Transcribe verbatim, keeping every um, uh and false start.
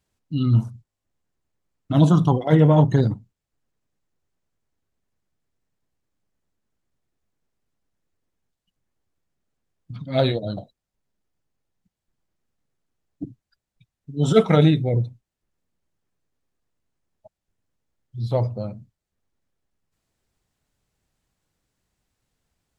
امم مناظر طبيعيه بقى وكده. ايوه ايوه. وذكرى ليك برضه. بالظبط.